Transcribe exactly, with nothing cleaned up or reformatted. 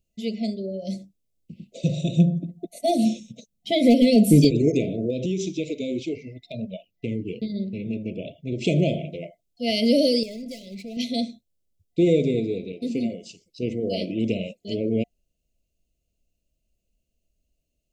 剧看多了。确实很有刺激。对对，有点。我第一次接触德语确实是看那个电视剧，嗯，那那那个那个片段嘛，对吧？对，就是演讲是吧？对对对对，非常有趣。所以说我有点我我。